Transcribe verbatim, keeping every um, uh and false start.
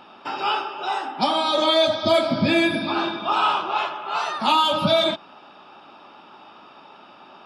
नारे तकबीर, काफिर